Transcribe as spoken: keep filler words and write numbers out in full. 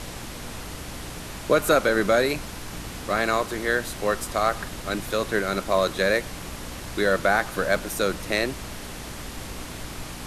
What's up, everybody? Ryan Alter here, Sports Talk, unfiltered, unapologetic. We are back for episode ten.